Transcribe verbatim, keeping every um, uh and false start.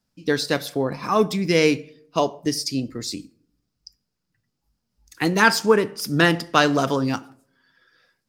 their steps forward? How do they help this team proceed? And that's what it's meant by leveling up.